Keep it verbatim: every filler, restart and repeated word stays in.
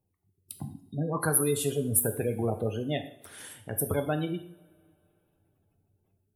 No i okazuje się, że niestety regulatorzy nie. Ja co prawda nie